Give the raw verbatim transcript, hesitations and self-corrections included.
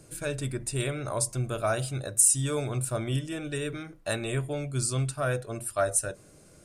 vielfältige Themen aus den Bereichen Erziehung und Familienleben, Ernährung, Gesundheit und Freizeit.